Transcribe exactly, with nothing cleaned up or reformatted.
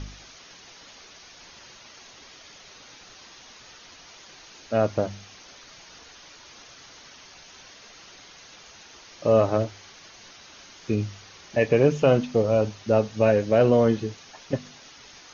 Ah, tá. Aham, sim. É interessante, pô. É, dá, vai, vai longe.